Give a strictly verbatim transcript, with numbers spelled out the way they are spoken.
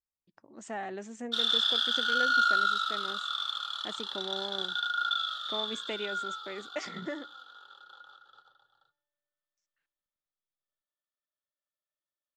O sea, los ascendentes, porque siempre les gustan esos temas así como como misteriosos, pues.